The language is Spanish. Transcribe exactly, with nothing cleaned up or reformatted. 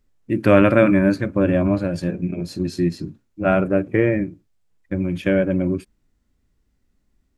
Y todas las reuniones que podríamos hacer, ¿no? Sí, sí, sí. La verdad que, que muy chévere, me gusta.